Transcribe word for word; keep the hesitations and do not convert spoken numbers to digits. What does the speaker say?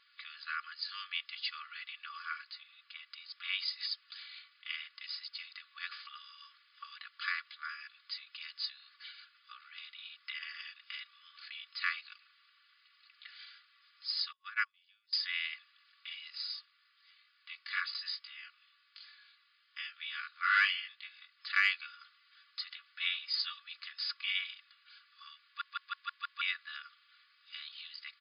because I'm assuming that you already know how to get these bases. And this is just the workflow or the pipeline to get to already done and moving Tiger. So what I'm using is the C A S system, and we are aligning the Tiger to the base so we can scan or put together and use the